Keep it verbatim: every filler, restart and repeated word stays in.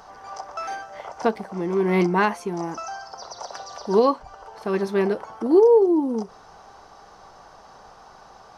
So che come numero non è il massimo, ma... Oh, stavo già sbagliando. Uh!